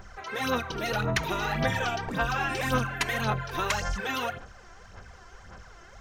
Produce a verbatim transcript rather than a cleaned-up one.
मेरा भाई मेरा भाई मेरा भाई मेरा